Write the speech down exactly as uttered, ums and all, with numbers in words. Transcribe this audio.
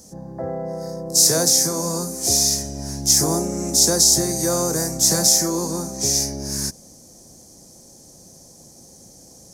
چشوش چون چش یارن چشوش